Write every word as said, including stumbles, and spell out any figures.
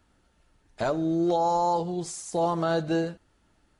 الله الصمد